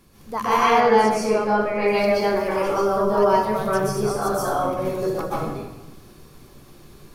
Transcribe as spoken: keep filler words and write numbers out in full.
The island's preferential drive along the waterfront is also open to the public.